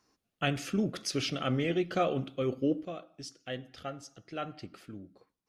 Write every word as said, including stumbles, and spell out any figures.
Ein Flug zwischen Amerika und Europa ist ein Transatlantikflug.